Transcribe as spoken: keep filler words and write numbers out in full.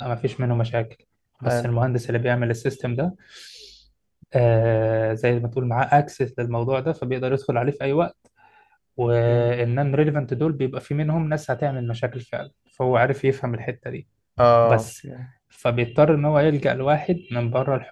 ما فيش منه مشاكل. بس حلو. المهندس اللي بيعمل السيستم ده آه زي ما تقول معاه اكسس للموضوع ده، فبيقدر يدخل عليه في اي وقت. مم. والنون ريليفنت دول بيبقى في منهم ناس هتعمل مشاكل فعلا، فهو عارف يفهم الحتة دي اه بس. اوكي. فبيضطر ان هو يلجأ لواحد من بره